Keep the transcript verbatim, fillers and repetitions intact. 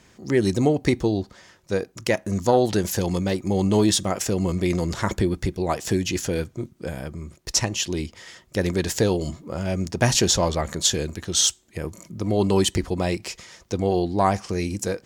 really, the more people that get involved in film and make more noise about film and being unhappy with people like Fuji for um, potentially getting rid of film, um, the better as far as I'm concerned, because you know the more noise people make, the more likely that